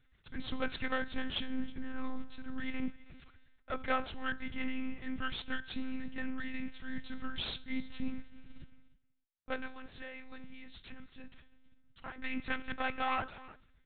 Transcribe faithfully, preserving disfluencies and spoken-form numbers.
And so let's give our attention now to the reading of God's Word, beginning in verse thirteen, again reading through to verse eighteen. Let no one say when he is tempted, I'm being tempted by God.